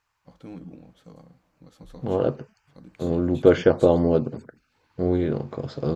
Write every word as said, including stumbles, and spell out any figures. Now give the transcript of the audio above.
Appartement, mais bon, ça va, on va s'en sortir. Ouais, Faire des petits, on le loue petits pas trucs cher par ensemble. mois, donc oui, donc ça va.